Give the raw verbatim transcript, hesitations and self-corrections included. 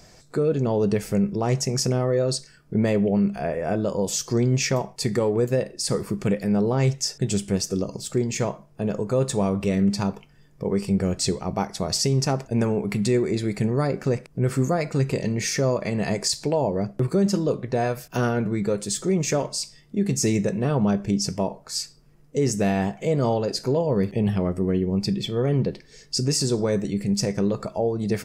good in all the different lighting scenarios. We may want a, a little screenshot to go with it. So if we put it in the light, we can just press the little screenshot and it'll go to our game tab, but we can go to our back to our scene tab. And then what we can do is we can right click, and if we right click it and show in Explorer, if we go into Look Dev and we go to screenshots, you can see that now my pizza box is there in all its glory, in however way you wanted it to be rendered. So this is a way that you can take a look at all your different